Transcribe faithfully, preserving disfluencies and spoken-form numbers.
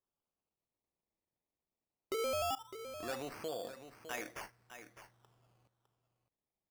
Level four, out, out.